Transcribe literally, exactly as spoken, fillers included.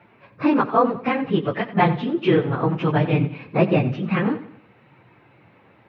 thay mặt ông can thiệp vào các bang chiến trường mà ông Joe Biden đã giành chiến thắng.